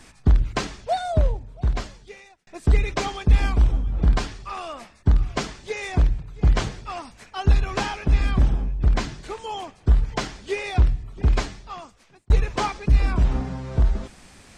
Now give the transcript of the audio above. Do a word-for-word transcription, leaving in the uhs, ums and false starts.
Woo! Yeah, let's get it going now. Uh, yeah, uh, a little louder now. Come on, yeah.